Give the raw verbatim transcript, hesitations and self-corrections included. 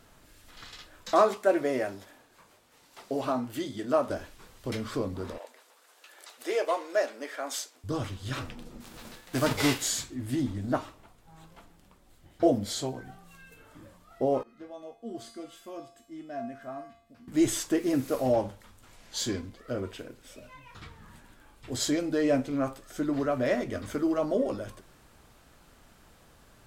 Allt är väl, och han vilade på den sjunde dagen. Det var människans början. Det var Guds vila. Omsorg. Och det var något oskuldsfullt i människan. Visste inte av synd, överträdelse. Och synd är egentligen att förlora vägen, förlora målet.